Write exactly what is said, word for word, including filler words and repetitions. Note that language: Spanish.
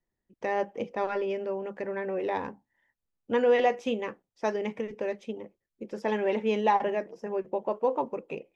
Ta- Estaba leyendo uno que era una novela, una novela china, o sea, de una escritora china. Entonces la novela es bien larga, entonces voy poco a poco porque